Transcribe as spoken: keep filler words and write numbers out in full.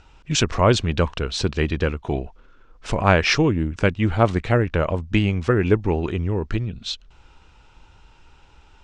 "You surprise me, Doctor," said Lady Delacour, "for I assure you that you have the character of being very liberal in your opinions."